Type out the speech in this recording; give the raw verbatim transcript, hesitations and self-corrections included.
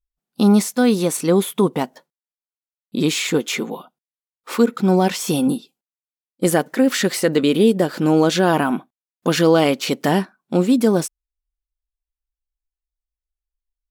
И не стой, если уступят. Еще чего. Фыркнул Арсений. Из открывшихся дверей дохнуло жаром. Пожилая чета увидела